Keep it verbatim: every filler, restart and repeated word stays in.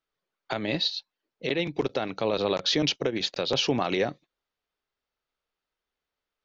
A més, era important que les eleccions previstes a Somàlia